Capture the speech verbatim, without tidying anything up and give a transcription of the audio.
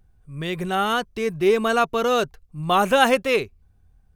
मेघना, ते दे मला परत. माझं आहे ते!